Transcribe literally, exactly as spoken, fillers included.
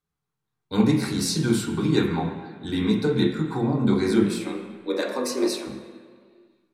On décrit ci-dessous brièvement les méthodes les plus courantes de résolution ou d'approximation.